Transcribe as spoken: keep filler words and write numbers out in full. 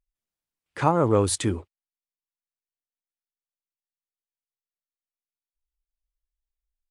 Kara rose too.